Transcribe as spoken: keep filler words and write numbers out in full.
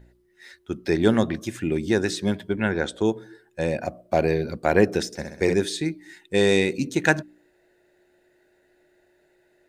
Το ότι τελειώνω αγγλική φιλολογία δεν σημαίνει ότι πρέπει να εργαστώ ε, απαραι, απαραίτητα στην εκπαίδευση ε, ή και κάτι